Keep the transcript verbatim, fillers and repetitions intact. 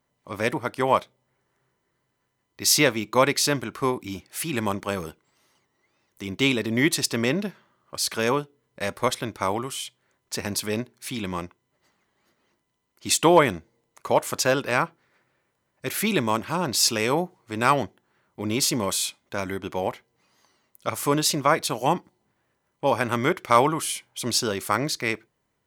og hvad du har gjort. Det ser vi et godt eksempel på i Filemonbrevet. Det er en del af Det Nye Testamente og skrevet af apostlen Paulus til hans ven Filemon. Historien, kort fortalt, er, at Filemon har en slave ved navn Onesimus, der er løbet bort, og har fundet sin vej til Rom, hvor han har mødt Paulus, som sidder i fangenskab,